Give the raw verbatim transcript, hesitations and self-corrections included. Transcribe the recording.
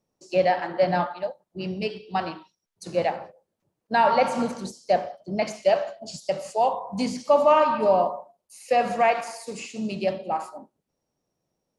together, and then now, you know, we make money together. Now let's move to step, the next step, which is step four. Discover your favorite social media platform.